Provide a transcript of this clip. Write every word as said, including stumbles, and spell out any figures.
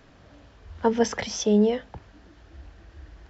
а в воскресенье